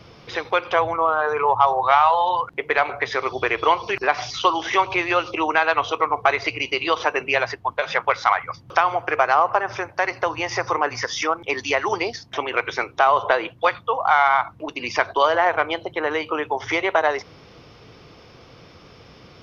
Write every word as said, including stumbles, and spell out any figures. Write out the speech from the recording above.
Se encuentra uno de los abogados, esperamos que se recupere pronto, y la solución que dio el tribunal a nosotros nos parece criteriosa, atendida a las circunstancias de fuerza mayor. Estábamos preparados para enfrentar esta audiencia de formalización el día lunes. Mi representado está dispuesto a utilizar todas las herramientas que la ley le confiere para